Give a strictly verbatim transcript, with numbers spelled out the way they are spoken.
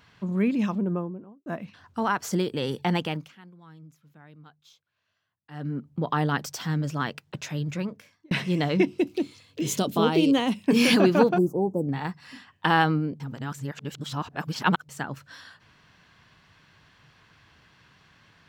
really having a moment, aren't they? Oh, absolutely. And again, canned wines were very much um, what I like to term as like a train drink. You know, you stop by. We've all been there. Yeah, we've all we've all been there. Um, myself.